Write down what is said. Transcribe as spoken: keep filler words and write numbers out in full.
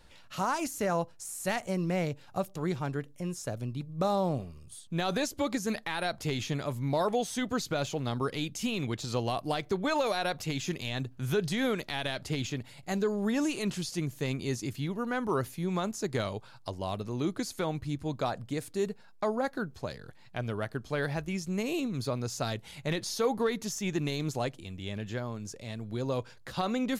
High sale set in May of three hundred seventy bones. Now, this book is an adaptation of Marvel Super Special number eighteen, which is a lot like the Willow adaptation and the Dune adaptation. And the really interesting thing is, if you remember a few months ago, a lot of the Lucasfilm people got gifted a record player, and the record player had these names on the side. And it's so great to see the names like Indiana Jones and Willow coming to